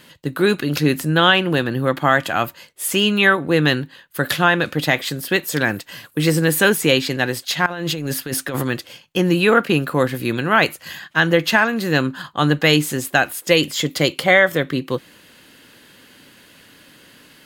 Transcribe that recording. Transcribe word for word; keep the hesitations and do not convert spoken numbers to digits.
The group includes nine women who are part of Senior Women for Climate Protection Switzerland, which is an association that is challenging the Swiss government in the European Court of Human Rights. And they're challenging them on the basis that states should take care of their people.